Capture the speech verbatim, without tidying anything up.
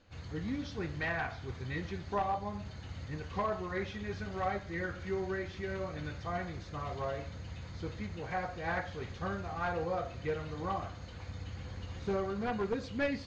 are usually masked with an engine problem, and the carburation isn't right, the air-fuel ratio, and the timing's not right. So people have to actually turn the idle up to get them to run. So remember, this may